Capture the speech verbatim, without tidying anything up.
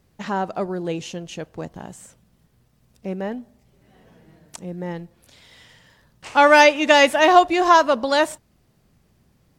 have a relationship with us. Amen? Amen. Amen. All right, you guys, I hope you have a blessed